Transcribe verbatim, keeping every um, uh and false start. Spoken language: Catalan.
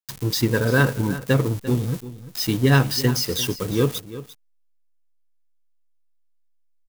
es considerarà interrompuda si hi ha absències superiors